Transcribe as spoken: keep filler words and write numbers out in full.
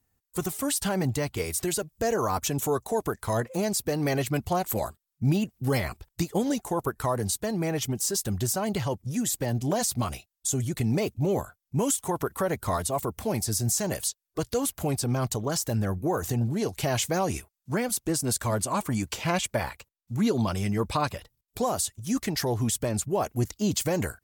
For the first time in decades, there's a better option for a corporate card and spend management platform. Meet Ramp, the only corporate card and spend management system designed to help you spend less money so you can make more. Most corporate credit cards offer points as incentives, but those points amount to less than their worth in real cash value. Ramp's business cards offer you cash back, real money in your pocket. Plus, you control who spends what with each vendor.